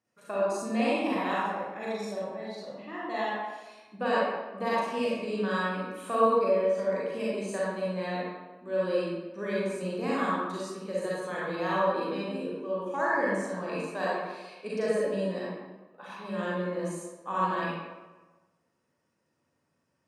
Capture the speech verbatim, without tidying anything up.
folks may have. I just don't, I just don't have that. But that can't be my focus, or it can't be something that really brings me down just because that's my reality. It may be a little harder in some ways, but it doesn't mean that, you know, I'm in this on my